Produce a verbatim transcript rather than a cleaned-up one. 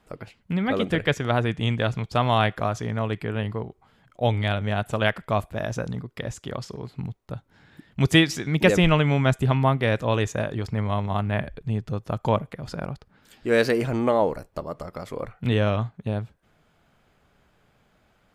takaisin. Niin mäkin tykkäsin vähän siitä Intiasta, mutta samaan aikaan siinä oli kyllä niinku ongelmia, että se oli aika kapea se niinku keskiosuus, mutta... Mutta siis, mikä Jep. siinä oli mun mielestä ihan makeet, oli se just nimenomaan ne niin, tota, korkeuserot. Joo, ja se ihan naurettava takasuora. Joo, jep.